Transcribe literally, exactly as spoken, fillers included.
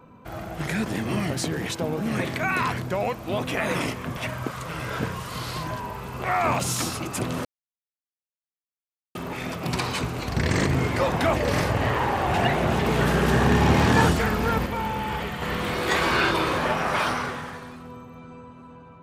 Goddamn arm. Serious, don't look at me. God, don't look at me. Oh, shit. Go, go. Fucking rip